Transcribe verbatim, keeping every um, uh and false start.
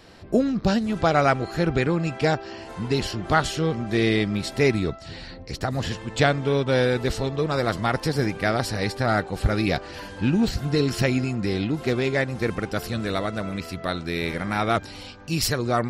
Un paño para la mujer Verónica de su paso de misterio. Estamos escuchando de, de fondo una de las marchas dedicadas a esta cofradía. Luz del Zaidín, de Luque Vega, en interpretación de la Banda Municipal de Granada. Y saludamos